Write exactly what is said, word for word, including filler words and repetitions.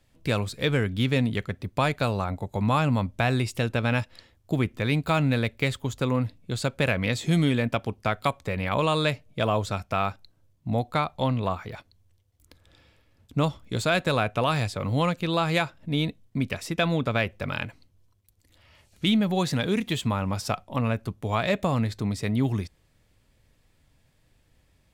alus Ever Given jökötti paikallaan koko maailman pällisteltävänä, kuvittelin kannelle keskustelun, jossa perämies hymyillen taputtaa kapteenia olalle ja lausahtaa, moka on lahja. No, jos ajatellaan, että lahja se on huonokin lahja, niin mitä sitä muuta väittämään? Viime vuosina yritysmaailmassa on alettu puhua epäonnistumisen juhlista.